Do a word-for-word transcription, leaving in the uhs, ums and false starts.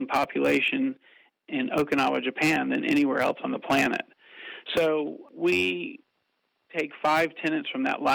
population in Okinawa, Japan than anywhere else on the planet. So we take five tenets from that